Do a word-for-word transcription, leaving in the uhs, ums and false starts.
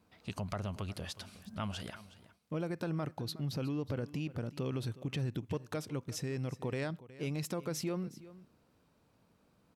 que comparta un poquito esto. Vamos allá. Hola, ¿qué tal, Marcos? Un saludo para ti y para todos los escuchas de tu podcast Lo que sé de Norcorea. En esta ocasión